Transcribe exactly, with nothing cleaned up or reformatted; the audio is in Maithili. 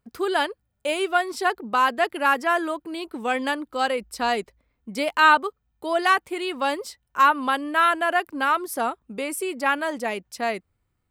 थुलन एहि वंशक बादक राजालोकनिक वर्णन करैत छथि, जे आब कोलाथिरी वंश आ मन्नानरक नामसँ बेसी जानल जाइत छथि।